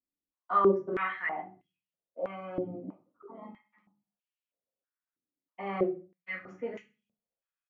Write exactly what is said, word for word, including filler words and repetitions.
اه بصراحة يعني. آه، آه، بصي